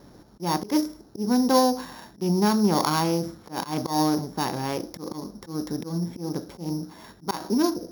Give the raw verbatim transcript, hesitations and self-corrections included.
ya because even though they numb your eyes the eyeball inside right to to to don't feel the pain but you know